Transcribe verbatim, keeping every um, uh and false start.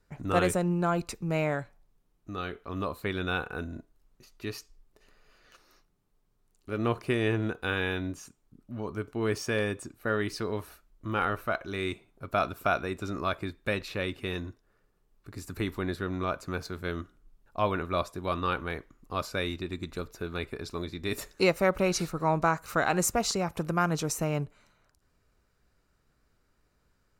No. That is a nightmare. No, I'm not feeling that. And it's just the knock-in and what the boy said very sort of matter-of-factly about the fact that he doesn't like his bed shaking because the people in his room like to mess with him. I wouldn't have lasted one night, mate. I say you did a good job to make it as long as you did. Yeah, fair play to you for going back for it. And especially after the manager saying,